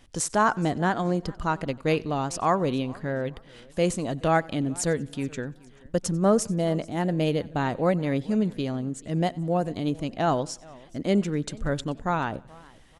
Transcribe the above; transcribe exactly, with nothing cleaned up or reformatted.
To stop meant not only to pocket a great loss already incurred, facing a dark and uncertain future, but to most men animated by ordinary human feelings, it meant more than anything else, an injury to personal pride.